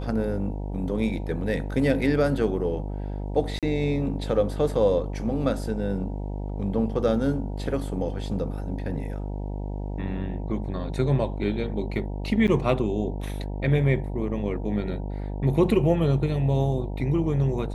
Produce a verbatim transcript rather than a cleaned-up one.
하는 운동이기 때문에 그냥 일반적으로 복싱처럼 서서 주먹만 쓰는 운동보다는 체력 소모가 훨씬 더 많은 편이에요. 음, 그렇구나. 제가 막 예전에 뭐 이렇게 티비로 봐도 엠엠에이 프로 이런 걸 보면은 뭐 겉으로 보면은 그냥 뭐 뒹굴고 있는 것 같지